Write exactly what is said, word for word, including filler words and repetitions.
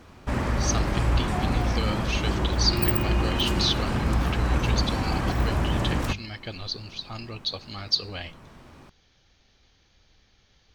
Something deep beneath the Earth shifted, sending vibrations strong enough to register in earthquake detection mechanisms hundreds of miles away.